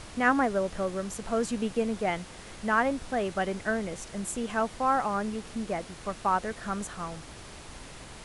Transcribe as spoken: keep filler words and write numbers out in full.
Now, my little pilgrim, suppose you begin again, not in play but in earnest, and see how far on you can get before father comes home.